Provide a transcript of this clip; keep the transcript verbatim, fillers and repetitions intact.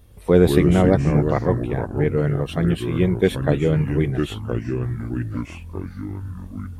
Fue designada como parroquia, pero en los años siguientes cayó en ruinas.